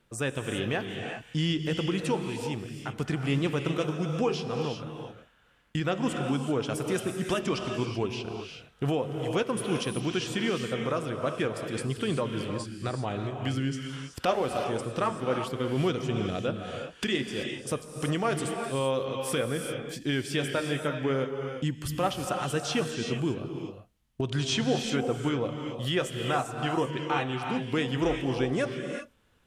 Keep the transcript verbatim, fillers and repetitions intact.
за это время, и это были теплые зимы, а потребление в этом году будет больше намного. И нагрузка будет больше, а, соответственно, и платежки будут больше. Вот. И в этом случае это будет очень серьезный как бы разрыв. Во-первых, соответственно, никто не дал безвиз. Нормальный безвиз. Второе, соответственно, Трамп говорит, что как бы ему это все не надо. Третье, поднимаются э, цены, все остальные как бы... И спрашивается, а зачем все это было? Вот для чего все это было? Если нас в Европе, а, не ждут, б, Европы уже нет...